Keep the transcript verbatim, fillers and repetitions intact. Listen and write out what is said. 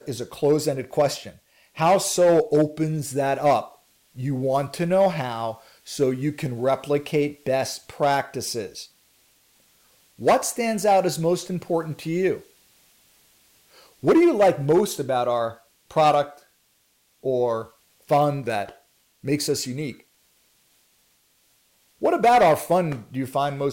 is a closed-ended question. How so opens that up. You want to know how so you can replicate best practices. What stands out as most important to you? What do you like most about our product or fund that makes us unique? What about our fund do you find most